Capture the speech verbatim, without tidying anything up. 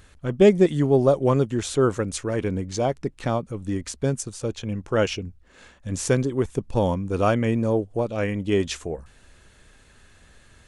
I beg that you will let one of your servants write an exact account of the expense of such an impression, and send it with the poem, that I may know what I engage for.